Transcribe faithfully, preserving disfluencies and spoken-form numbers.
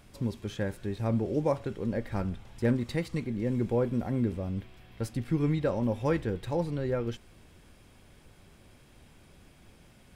beschäftigt, haben beobachtet und erkannt. Sie haben die Technik in ihren Gebäuden angewandt, dass die Pyramide auch noch heute, tausende Jahre